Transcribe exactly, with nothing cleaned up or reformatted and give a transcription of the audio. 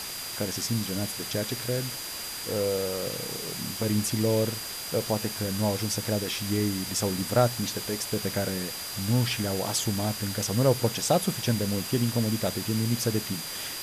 care se simt jenați de ceea ce cred, părinților, poate că nu au ajuns să creadă și ei, li s-au livrat niște texte pe care nu și le-au asumat încă sau nu le-au procesat suficient de mult, fie din comoditate, fie din lipsă de timp,